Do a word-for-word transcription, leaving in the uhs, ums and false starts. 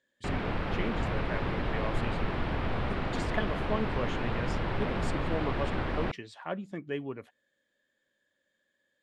changes that have happened over the offseason. Just kind of a fun question, I guess. Thinking of some former Husker coaches, how do you think they would have